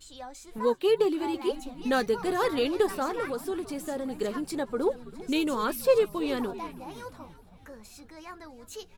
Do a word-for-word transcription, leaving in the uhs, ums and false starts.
ఒకే డెలివరీకి నా దగ్గర రెండు సార్లు వసూలు చేశారని గ్రహించినప్పుడు నేను ఆశ్చర్యపోయాను.